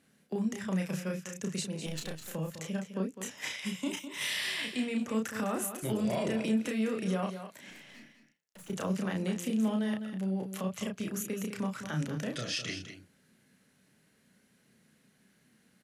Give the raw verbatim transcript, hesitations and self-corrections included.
Und ich habe mich gefreut, du bist mein erster Farbtherapeut in meinem Podcast und in dem Interview. Ja, es gibt allgemein nicht viele Männer, die Farbtherapie-Ausbildung gemacht haben, oder? Das stimmt.